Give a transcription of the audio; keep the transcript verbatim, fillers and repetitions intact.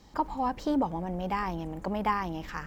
ก็เพราะว่าพี่บอกว่ามันไม่ได้ไงมันก็ไม่ได้ไงคะ